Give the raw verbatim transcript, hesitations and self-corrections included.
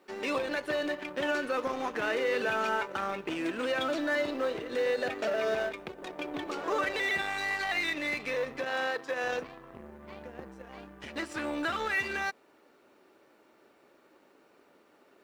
Iwe na tene iranza kwa mwaka yela ampilu ya wina ino yelela Uni yalela inige kata Lisunga wina